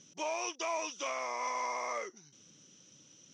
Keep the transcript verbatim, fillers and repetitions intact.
Bulldozer!